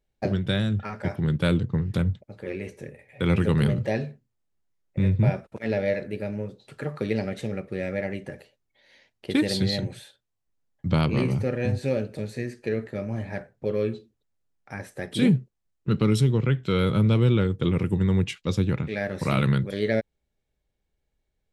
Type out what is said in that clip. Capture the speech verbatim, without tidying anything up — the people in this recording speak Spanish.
Documental, Acá. documental, documental. Ok, listo. Te lo El recomiendo. documental, eh, Ujú. para poderla ver, digamos, yo creo que hoy en la noche me lo podía ver ahorita que, que Sí, sí, sí. terminemos. Va, va, va. Listo, Mm. Renzo, entonces creo que vamos a dejar por hoy hasta Sí, aquí. me parece correcto. Anda a verla, te lo recomiendo mucho. Vas a llorar, Claro, sí. probablemente. Voy a ir a